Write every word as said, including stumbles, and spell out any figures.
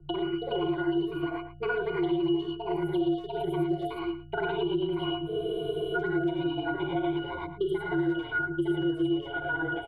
Bisa